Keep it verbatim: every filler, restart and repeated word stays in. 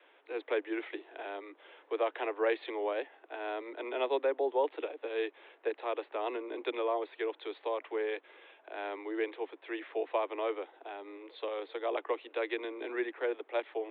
has played beautifully um, without kind of racing away. Um, and, and I thought they bowled well today. They they tied us down and, and didn't allow us to get off to a start where um, we went off at three, four, five and over. Um, so, so a guy like Rocky dug in and, and really created the platform.